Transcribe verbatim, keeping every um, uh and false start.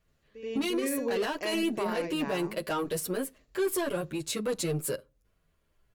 میٲنِس علاقائی دِہاتی بیٚنٛک اکاونٹَس منٛز کۭژاہ رۄپیہِ چھِ بچیمٕژ؟